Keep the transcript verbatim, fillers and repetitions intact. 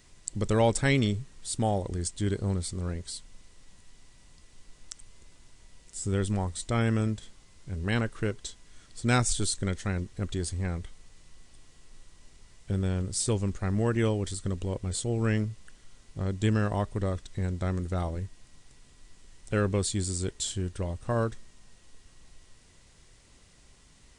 but they're all tiny, small at least, due to illness in the ranks. So there's Monk's Diamond and Mana Crypt. So Nath's just going to try and empty his hand. And then Sylvan Primordial, which is going to blow up my Soul Ring, uh, Dimir Aqueduct, and Diamond Valley. Erebos uses it to draw a card.